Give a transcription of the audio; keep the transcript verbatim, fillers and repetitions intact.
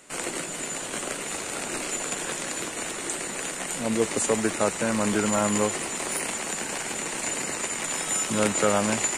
हम लोग को सब दिखाते हैं। मंदिर में हम लोग जल चढ़ाने